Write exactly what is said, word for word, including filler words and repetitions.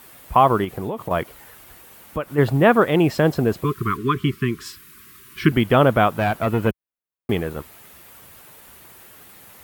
poverty can look like. But there's never any sense in this book about what he thinks should be done about that other than communism.